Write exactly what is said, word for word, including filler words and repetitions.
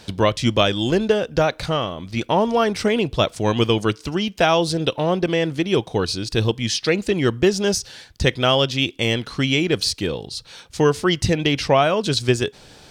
It's brought to you by lynda dot com, the online training platform with over three thousand on-demand video courses to help you strengthen your business, technology, and creative skills. For a free ten-day trial, just visit